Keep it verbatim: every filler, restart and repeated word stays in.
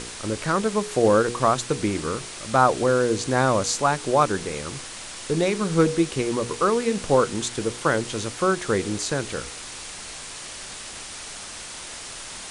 On the account of a ford across the Beaver, about where is now a slack water dam, the neighborhood became of early importance to the French as a fur trading center.